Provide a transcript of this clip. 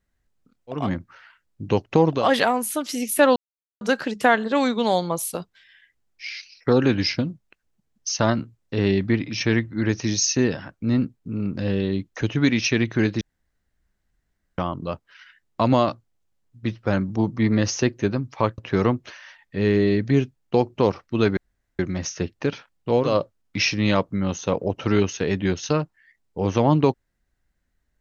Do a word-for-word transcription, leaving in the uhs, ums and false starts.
Doğru A- muyum? Doktor da Ajansın fiziksel olmadığı kriterlere uygun olması. şöyle düşün. Sen e, bir içerik üreticisinin e, kötü bir içerik üretici şu anda. Ama bir, ben bu bir meslek dedim. Fark atıyorum. E, bir doktor. Bu da bir, bir meslektir. Doğru mu? Da işini yapmıyorsa, oturuyorsa, ediyorsa o zaman doktor.